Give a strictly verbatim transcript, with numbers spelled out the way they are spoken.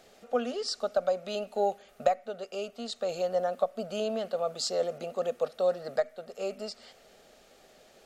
Police, kota by binko back to the eighties, pa hende ng kapidimi, ang tumabisele binko reportori de back to the eighties,